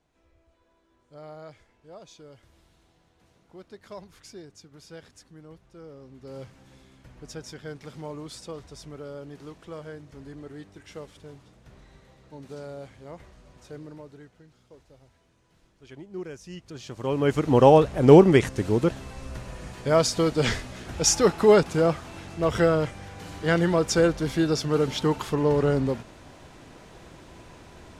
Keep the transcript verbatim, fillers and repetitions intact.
Äh, ja, es war ein guter Kampf gewesen, jetzt über sechzig Minuten. Und, äh, jetzt hat es sich endlich mal ausgezahlt, dass wir äh, nicht schauen haben und immer weiter geschafft haben. Und äh, ja, jetzt haben wir mal drei Punkte geholt. Das ist ja nicht nur ein Sieg, das ist ja vor allem auch für die Moral enorm wichtig, oder? Ja, es tut, äh, es tut gut. Ja. Nach, äh, ich habe nicht mal erzählt, wie viel dass wir am Stück verloren haben.